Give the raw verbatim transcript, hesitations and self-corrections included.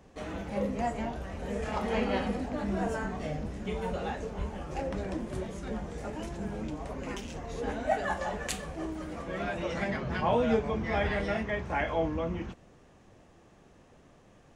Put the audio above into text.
Hầu như công ty cho nên cái tại ồn lo như